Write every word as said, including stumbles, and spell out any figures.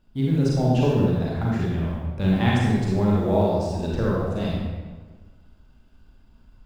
Even the small children in that country know that an accident to one of the walls is a terrible thing.